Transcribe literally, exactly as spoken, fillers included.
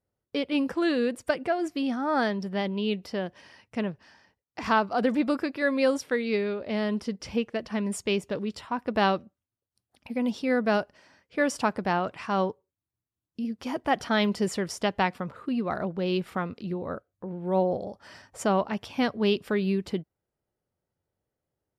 it includes, but goes beyond the need to kind of have other people cook your meals for you and to take that time and space. But we talk about, you're going to hear about, hear us talk about how you get that time to sort of step back from who you are, away from your role. So I can't wait for you to